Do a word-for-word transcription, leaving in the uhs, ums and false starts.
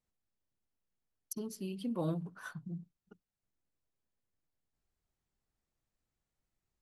Sim, sim, que bom.